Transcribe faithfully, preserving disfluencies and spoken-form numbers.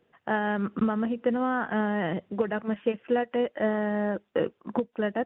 මම හිතනවා ගොඩක්ම ෂෙෆ්ලට කුක්ලට